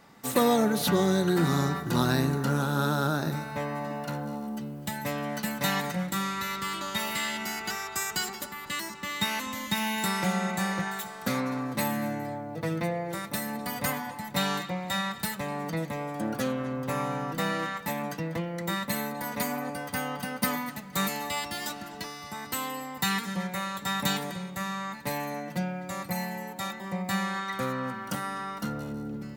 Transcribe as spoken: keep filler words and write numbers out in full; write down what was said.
For the spoiling of my ride.